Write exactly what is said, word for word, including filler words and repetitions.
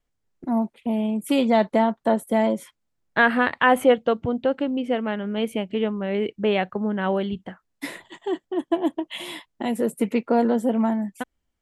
Ok, sí, ya te adaptaste a eso. Ajá, a cierto punto que mis hermanos me decían que yo me ve- veía como una abuelita. Eso es típico de los hermanos.